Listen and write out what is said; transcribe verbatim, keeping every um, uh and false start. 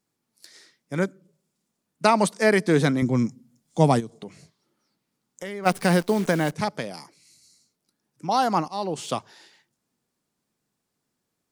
Ja nyt tämä on musta erityisen niin kuin kova juttu. Eivätkä he tunteneet häpeää. Maailman alussa